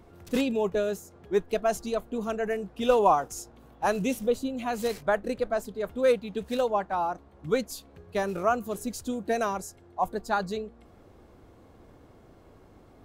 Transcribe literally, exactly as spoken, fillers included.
three motors with capacity of two hundred kilowatts. And this machine has a battery capacity of two hundred eighty-two kilowatt hour, which can run for six to ten hours after charging.